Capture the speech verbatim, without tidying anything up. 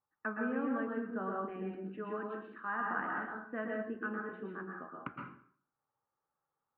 A real local dog named George Tirebiter serves as the unofficial mascot.